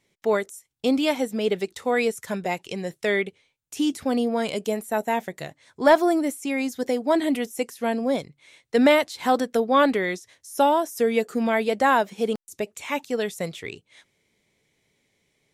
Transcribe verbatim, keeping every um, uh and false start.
Sports, India has made a victorious comeback in the third T twenty-one against South Africa, leveling the series with a one hundred six run win. The match, held at the Wanderers, saw Suryakumar Yadav hitting a spectacular century.